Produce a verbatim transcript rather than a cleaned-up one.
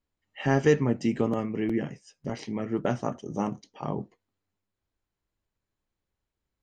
Hefyd mae digon o amrywiaeth, felly mae rhywbeth at ddant pawb.